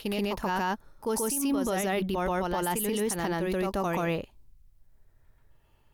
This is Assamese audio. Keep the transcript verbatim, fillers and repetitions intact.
খিনিত থকা কছিম বজাৰ দ্বীপৰ পলাচীলৈ স্থানান্তৰিত কৰে।